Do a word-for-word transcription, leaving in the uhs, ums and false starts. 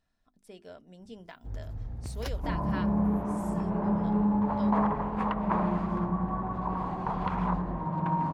这个民进党的所有大咖似乎呢都